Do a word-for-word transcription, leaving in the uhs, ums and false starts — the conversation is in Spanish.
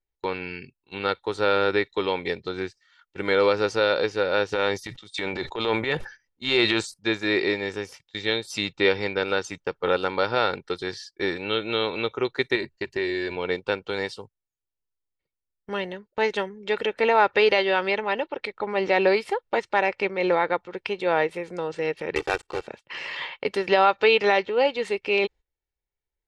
con una cosa de Colombia. Entonces, primero vas a esa, esa- a esa institución de Colombia y ellos desde en esa institución sí te agendan la cita para la embajada. Entonces, eh, no, no, no creo que te, que te demoren tanto en eso. Bueno, pues yo, yo creo que le voy a pedir ayuda a mi hermano porque como él ya lo hizo, pues para que me lo haga porque yo a veces no sé hacer esas cosas. Entonces le voy a pedir la ayuda y yo sé que él